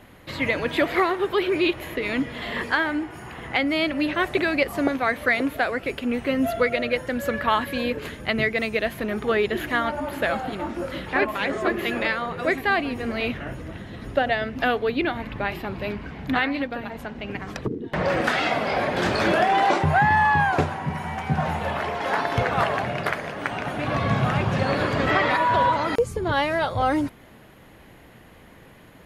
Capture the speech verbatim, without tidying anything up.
student, which you'll probably meet soon. Um, and then we have to go get some of our friends that work at Canookins. We're gonna get them some coffee and they're gonna get us an employee discount. So, you know, I would buy something now. It works out evenly. But, um, oh, well, you don't have to buy something. No, I'm gonna buy, buy something now. Lisa and I are at Lawrence.